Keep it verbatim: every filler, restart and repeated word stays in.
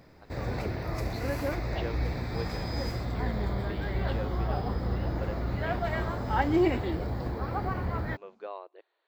아니. of God.